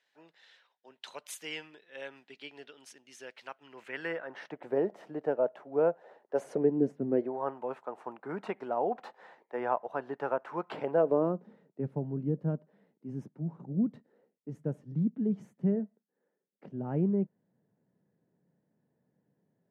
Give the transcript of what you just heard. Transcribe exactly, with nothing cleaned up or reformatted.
Und trotzdem ähm, begegnet uns in dieser knappen Novelle ein Stück Weltliteratur, das zumindest, wenn man Johann Wolfgang von Goethe glaubt, der ja auch ein Literaturkenner war, der formuliert hat, dieses Buch Ruth ist das lieblichste kleine